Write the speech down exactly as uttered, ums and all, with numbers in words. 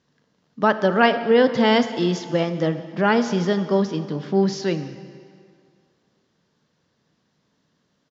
But the right real test is when the dry season goes into full swing.